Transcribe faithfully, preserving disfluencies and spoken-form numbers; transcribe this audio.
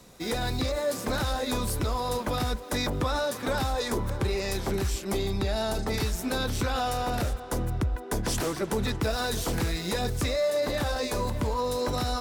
Я не знаю, снова ты по краю режешь меня без ножа. Что же будет дальше? Я теряю голову.